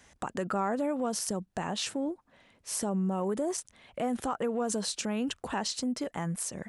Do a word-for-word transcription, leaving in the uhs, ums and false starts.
But the gardener was so bashful, so modest, and thought it was a strange question to answer.